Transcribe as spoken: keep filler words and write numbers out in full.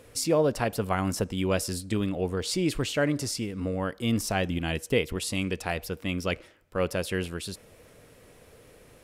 See all the types of violence that the U S is doing overseas. We're starting to see it more inside the United States. We're seeing the types of things like protesters versus